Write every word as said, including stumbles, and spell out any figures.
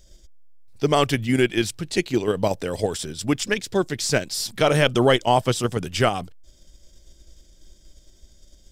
The mounted unit is particular about their horses, which makes perfect sense. Gotta have the right officer for the job.